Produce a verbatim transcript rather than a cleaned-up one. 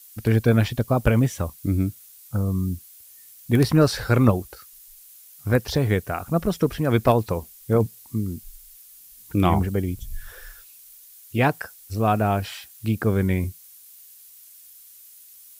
protože to je naše taková premisa. Mm-hmm. Um, kdybys měl shrnout ve třech větách, naprosto upřímně vypal to, jo, no. Může být víc. Jak zvládáš geekoviny